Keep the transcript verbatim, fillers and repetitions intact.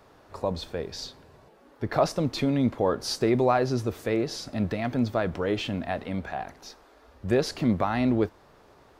club's face. The custom tuning port stabilizes the face and dampens vibration at impact. This, combined with